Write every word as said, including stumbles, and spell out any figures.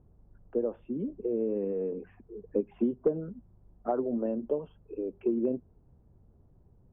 pero sí eh, existen argumentos eh, que identifican